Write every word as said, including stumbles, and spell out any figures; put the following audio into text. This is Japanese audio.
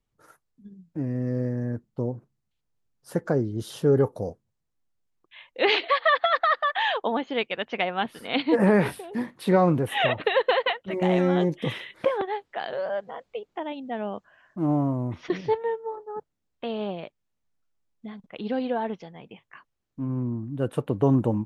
えーっと、世界一周旅行。面白いけど違いますえね。ー、違うんですか？え違います。ーっと、でもなんか、うーん、なんて言ったらいいんだろうん、う。進むものって、なんかいろいろあるじゃないですか。うん、じゃあちょっとどんどん